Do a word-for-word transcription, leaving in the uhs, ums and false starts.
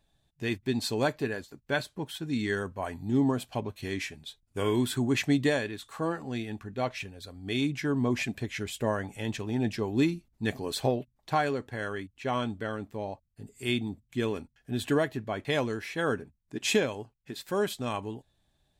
They've been selected as the best books of the year by numerous publications. Those Who Wish Me Dead is currently in production as a major motion picture starring Angelina Jolie, Nicholas Hoult, Tyler Perry, John Barenthal, and Aidan Gillen, and is directed by Taylor Sheridan. The Chill, his first novel,